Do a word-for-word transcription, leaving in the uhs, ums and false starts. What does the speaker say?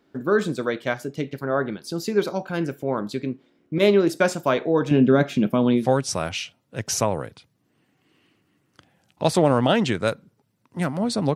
versions of Raycast that take different arguments. You'll see there's all kinds of forms. You can manually specify origin and direction if I want to use forward slash accelerate. Also want to remind you that, you know, I'm always on look